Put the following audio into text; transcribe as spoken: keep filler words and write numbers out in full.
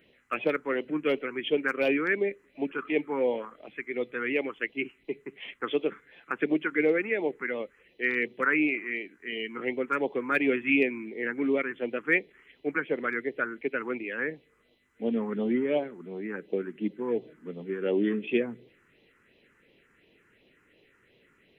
pasar por el punto de transmisión de Radio M. Mucho tiempo hace que no te veíamos aquí. Nosotros hace mucho que no veníamos, pero eh, por ahí eh, eh, nos encontramos con Mario allí en, en algún lugar de Santa Fe. Un placer, Mario. ¿Qué tal? ¿Qué tal? Buen día, ¿eh? Bueno, buenos días. Buenos días a todo el equipo. Buenos días a la audiencia.